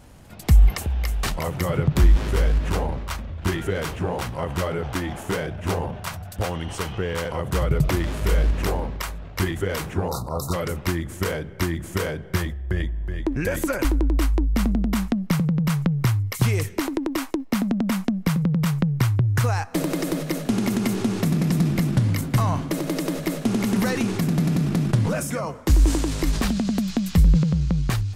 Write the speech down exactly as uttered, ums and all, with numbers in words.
I've got a big fat drum, big fat drum. I've got a big fat drum, pounding so bad. I've got a big fat drum, big fat drum. I've got a big fat, big fat, big, big, big. Listen. Yeah. Clap. Uh. You ready? Let's go.